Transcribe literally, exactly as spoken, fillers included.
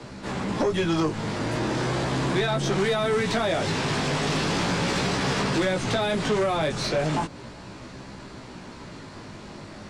How do you do? We are, we are retired. We have time to ride. So.